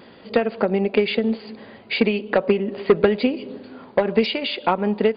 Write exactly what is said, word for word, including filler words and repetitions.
minister of communications Shri Kapil Sibal जी और विशेष आमंत्रित